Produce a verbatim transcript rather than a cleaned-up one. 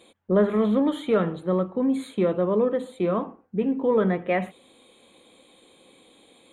Les resolucions de la Comissió de Valoració vinculen aquestes